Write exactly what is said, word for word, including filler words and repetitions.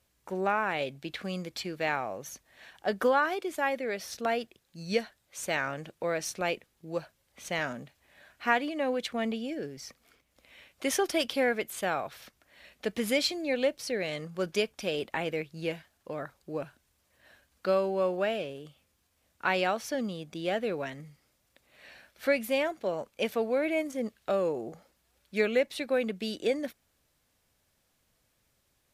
glide between the two vowels. A glide is either a slight y sound or a slight w sound. How do you know which one to use? This will take care of itself. The position your lips are in will dictate either y or w. Go away. I also need the other one. For example, if a word ends in O, your lips are going to be in the